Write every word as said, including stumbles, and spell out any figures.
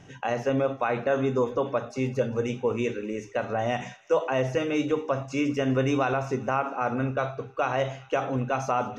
ऐसे में फाइटर भी दोस्तों पच्चीस जनवरी को ही रिलीज कर रहे हैं। तो ऐसे में जो पच्चीस जनवरी वाला सिद्धार्थ आनंद का तुक्का है, क्या उनका साथ